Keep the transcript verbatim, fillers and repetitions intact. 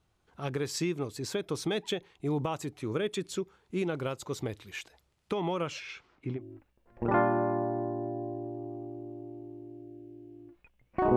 agresivnost i sve to smeće i ubaciti u vrećicu i na gradsko smetlište. To moraš ili...